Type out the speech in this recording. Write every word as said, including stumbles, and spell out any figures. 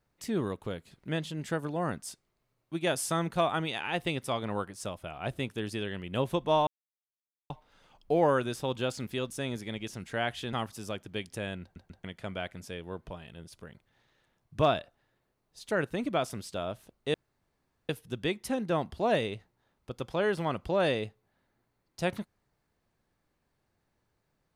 Two, real quick. Mention Trevor Lawrence. We got some call. I mean, I think it's all going to work itself out. I think there's either going to be no football or this whole Justin Fields thing is going to get some traction. Conferences like the Big Ten are going to come back and say, we're playing in the spring. But start to think about some stuff. If, if the Big Ten don't play, but the players want to play, technically